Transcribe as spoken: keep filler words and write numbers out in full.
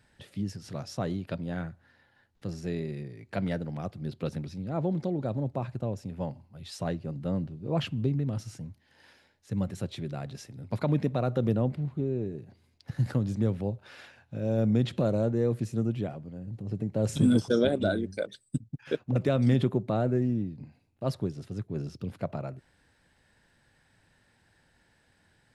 física, sei lá, sair, caminhar, fazer caminhada no mato mesmo, por exemplo, assim, ah, vamos em tal lugar, vamos no parque e tal, assim, vamos, mas sai andando, eu acho bem, bem massa, assim, você manter essa atividade, assim, né? Não pode ficar muito tempo parado também não, porque, como diz minha avó, a mente parada é a oficina do diabo, né? Então você tem que estar assim, Isso é verdade, conseguir cara. manter a mente ocupada e faz coisas, fazer coisas, pra não ficar parado.